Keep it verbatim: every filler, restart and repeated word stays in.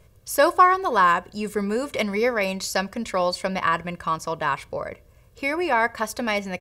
So far in the lab, you've removed and rearranged some controls from the admin console dashboard. Here we are customizing the